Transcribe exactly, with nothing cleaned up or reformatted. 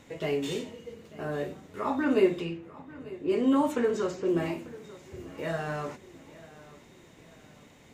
అయింది. ప్రాబ్లం ఏమిటి? ఎన్నో ఫిల్మ్స్ వస్తున్నాయి,